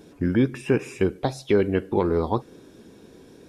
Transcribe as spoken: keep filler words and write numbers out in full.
Lux se passionne pour le rock.